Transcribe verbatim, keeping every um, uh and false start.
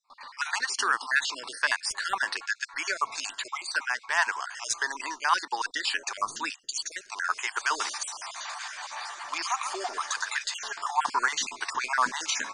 The Minister of National Defense commented that the B R P Teresa Magbanua has been an invaluable addition to our fleet to strengthen our capabilities. We look forward to the continued cooperation between our nations